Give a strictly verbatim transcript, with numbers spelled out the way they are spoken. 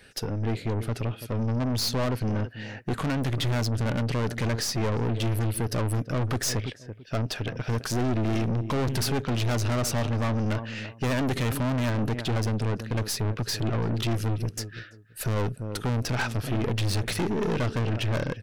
أمريكي قبل فترة، فمن ضمن السوالف إنه يكون عندك جهاز مثلا أندرويد جالكسي أو ال جي فيلفت أو أو بيكسل، فهمت زي اللي من قوة تسويق الجهاز هذا صار نظام إنه يعني عندك آيفون يا عندك جهاز أندرويد جالكسي أو بيكسل أو ال جي فيلفت، فتكون تلاحظ في أجهزة كثيرة غير الجهاز